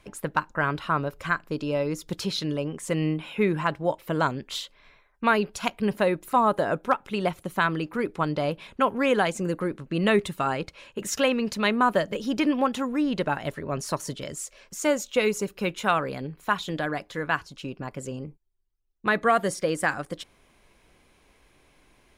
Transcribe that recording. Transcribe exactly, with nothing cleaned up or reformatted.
the background hum of cat videos, petition links, and who had what for lunch. My technophobe father abruptly left the family group one day, not realising the group would be notified, exclaiming to my mother that he didn't want to read about everyone's sausages, says Joseph Kocharian, fashion director of Attitude magazine. My brother stays out of the... Ch-